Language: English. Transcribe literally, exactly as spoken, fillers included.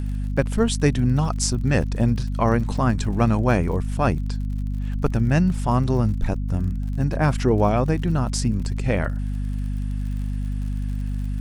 At first they do not submit and are inclined to run away or fight, but the men fondle and pet them, and after a while they do not seem to care.